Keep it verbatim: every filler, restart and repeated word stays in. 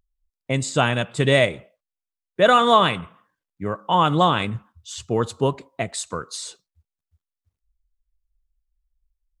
and sign up today. BetOnline, your online sportsbook experts.